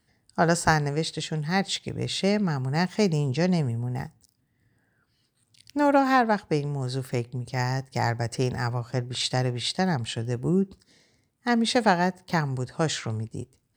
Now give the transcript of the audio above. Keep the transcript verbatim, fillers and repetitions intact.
حالا سرنوشتشون هر چی که بشه معمولا خیلی اینجا نمیمونن. نورا هر وقت به این موضوع فکر میکرد که البته این اواخر بیشتر بیشتر هم شده بود، همیشه فقط کمبودهاش رو میدید.